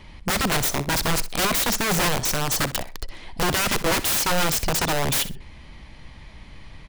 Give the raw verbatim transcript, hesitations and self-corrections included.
Mother Wesley was most anxiously zealous on the subject, and gave it much serious consideration.